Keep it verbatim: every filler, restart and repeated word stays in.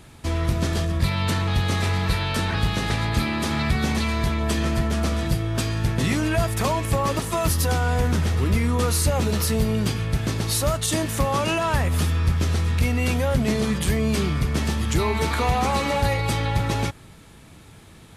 Home for the first time when you were seventeen, searching for a life, beginning a new dream. You drove your car all night